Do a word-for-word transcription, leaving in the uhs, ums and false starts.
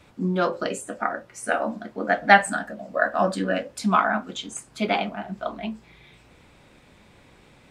no place to park. So like, well, that, that's not going to work. I'll do it tomorrow, which is today when I'm filming.